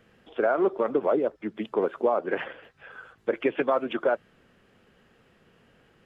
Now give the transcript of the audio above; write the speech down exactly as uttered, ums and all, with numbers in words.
mostrarlo quando vai a più piccole squadre, perché se vado a giocare